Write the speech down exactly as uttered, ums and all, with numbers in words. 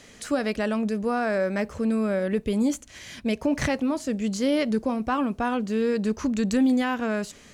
tout avec la langue de bois euh, macrono-le péniste. Mais concrètement, ce budget, de quoi on parle ? On parle de, de coupes de deux milliards euh,